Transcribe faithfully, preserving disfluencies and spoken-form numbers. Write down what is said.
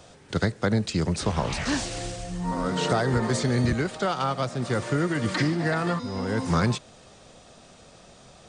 direkt bei den Tieren zu Hause. So, jetzt steigen wir ein bisschen in die Lüfte. Aras sind ja Vögel, die fliegen gerne. So, jetzt manche